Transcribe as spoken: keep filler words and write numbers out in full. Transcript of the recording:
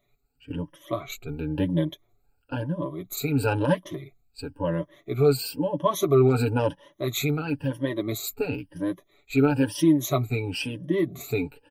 She looked flushed and indignant. "I know, it seems unlikely," said Poirot. "It was more possible, was it not, that she might have made a mistake, that she might have seen something she did think